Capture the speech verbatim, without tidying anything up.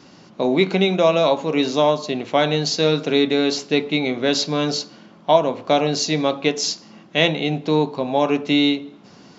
A weakening dollar often results in financial traders taking investments out of currency markets and into commodity